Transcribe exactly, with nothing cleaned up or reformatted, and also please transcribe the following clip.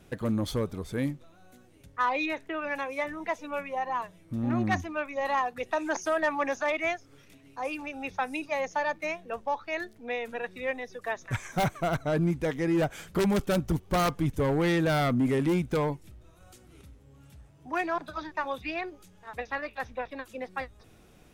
con nosotros, ¿eh? Ahí estuve una Navidad, nunca se me olvidará, mm. nunca se me olvidará, estando sola en Buenos Aires, ahí mi, mi familia de Zárate, los Vogel, me, me recibieron en su casa. Anita querida, ¿cómo están tus papis, tu abuela, Miguelito? Bueno, todos estamos bien, a pesar de que la situación aquí en España